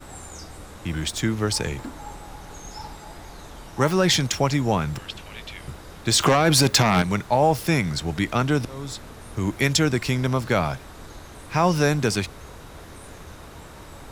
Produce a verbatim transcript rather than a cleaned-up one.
Hebrews two, verse eight. Revelation twenty-one, verse twenty-two, describes a time when all things will be under those who enter the kingdom of God. How then does a